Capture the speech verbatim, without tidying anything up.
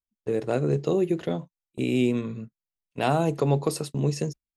de verdad de todo, yo creo. Y mm, nada, hay como cosas muy sencillas.